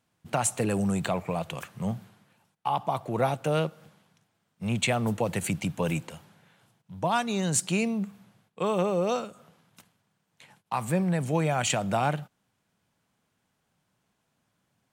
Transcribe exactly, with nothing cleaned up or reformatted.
tastele unui calculator, nu? Apa curată nici ea nu poate fi tipărită. Banii, în schimb, uh, uh, uh. avem nevoie așadar